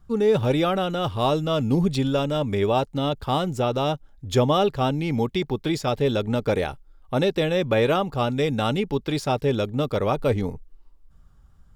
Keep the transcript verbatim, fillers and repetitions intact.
તેઓને હરિયાણાના હાલના નૂહ જિલ્લાના મેવાતના ખાનઝાદા જમાલ ખાનની મોટી પુત્રી સાથે લગ્ન કર્યા અને તેણે બૈરામ ખાનને નાની પુત્રી સાથે લગ્ન કરવા કહ્યું.